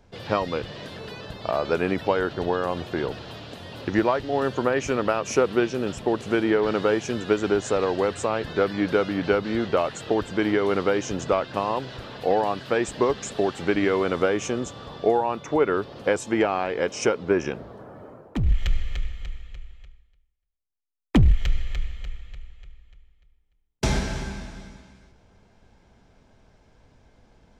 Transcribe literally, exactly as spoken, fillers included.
helmet uh, that any player can wear on the field. If you'd like more information about ShutVision and sports video innovations, visit us at our website, w w w dot sports video innovations dot com, or on Facebook, Sports Video Innovations, or on Twitter, S V I at ShutVision.